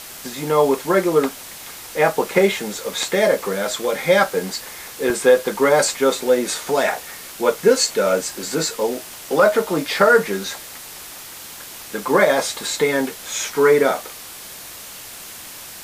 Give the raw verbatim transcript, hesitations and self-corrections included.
As you know, with regular applications of static grass, what happens is that the grass just lays flat. What this does is this electrically charges the grass to stand straight up.